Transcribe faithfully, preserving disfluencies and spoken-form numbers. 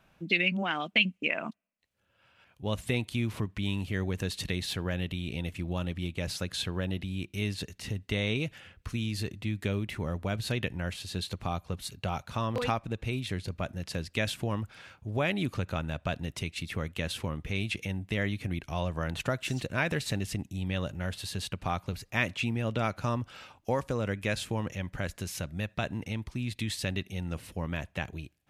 Doing well. Thank you. Well, thank you for being here with us today, Serenity. And if you want to be a guest like Serenity is today, please do go to our website at narcissist apocalypse dot com. Top of the page, there's a button that says guest form. When you click on that button, it takes you to our guest form page. And there you can read all of our instructions and either send us an email at narcissist apocalypse at gmail dot com or fill out our guest form and press the submit button. And please do send it in the format that we